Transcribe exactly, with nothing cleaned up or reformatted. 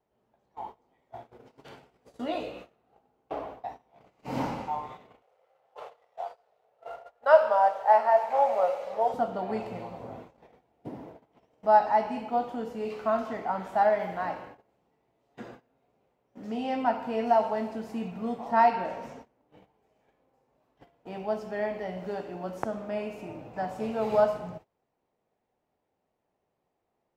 Sweet. Not much. I had homework most of the weekend. But I did go to see a concert on Saturday night. Me and Michaela went to see Blue Tigers. It was better than good. It was amazing. The singer was